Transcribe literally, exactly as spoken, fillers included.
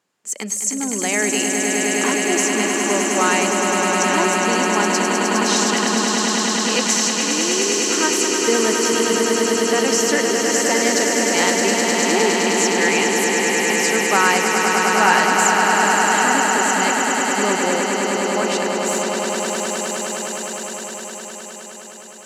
and similarity of this myth worldwide does lead one to question the extreme possibility that a certain percentage of humanity did experience and survive floods cataclysmic global proportions.